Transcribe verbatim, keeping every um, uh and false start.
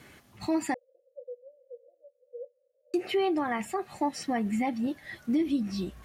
prend sa situé dans la Saint-François-Xavier de Vigier.